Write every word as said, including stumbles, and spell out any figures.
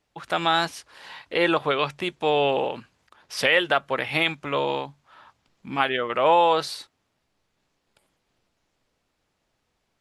gusta más eh, los juegos tipo Zelda, por ejemplo, Mario Bros.